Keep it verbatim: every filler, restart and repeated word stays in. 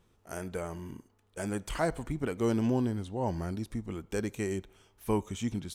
And um, and the type of people that go in the morning as well, man. These people are dedicated, focused. You can just